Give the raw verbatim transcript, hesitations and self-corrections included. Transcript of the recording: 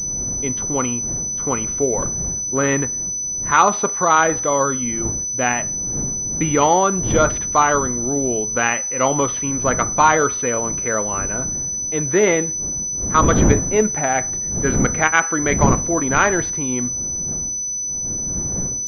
in twenty twenty-four. Lynn, how surprised are you that beyond just firing Rhule, that it almost seems like a fire sale in Carolina? And then, how much of an impact does McCaffrey make on a 49ers team